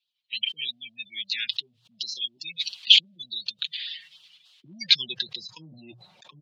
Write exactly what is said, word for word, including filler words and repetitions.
mint olyan nagy nevű gyártó, mint az Audi, és úgy gondoltuk, úgy hallgatott az Audi